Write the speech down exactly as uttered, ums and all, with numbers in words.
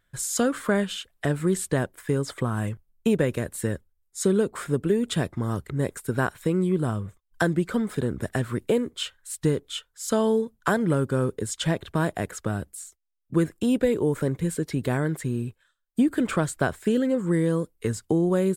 So fresh, every step feels fly. eBay gets it. So look for the blue check mark next to that thing you love and be confident that every inch, stitch, sole, and logo is checked by experts. With eBay Authenticity Guarantee, you can trust that feeling of real is always